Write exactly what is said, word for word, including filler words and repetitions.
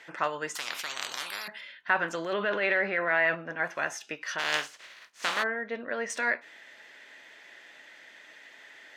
probably staying for a lot longer. Happens a little bit later here where I am in the Northwest because summer didn't really start.